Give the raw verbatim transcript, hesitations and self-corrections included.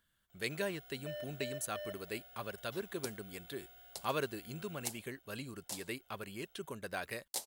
வெங்காயத்தையும் பூண்டையும் சாப்பிடுவதை அவர் தவிர்க்க வேண்டும் என்று அவரது இந்து மனைவிகள் வலியுறுத்தியதை அவர் ஏற்றுக்கொண்டதாக